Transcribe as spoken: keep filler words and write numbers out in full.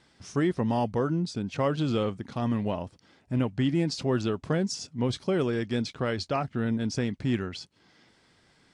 free from all burdens and charges of the commonwealth, and obedience towards their prince, most clearly against Christ's doctrine and Saint Peter's.